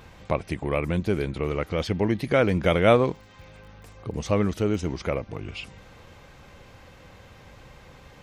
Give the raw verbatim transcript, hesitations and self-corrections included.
particularmente dentro de la clase política, el encargado, como saben ustedes, de buscar apoyos.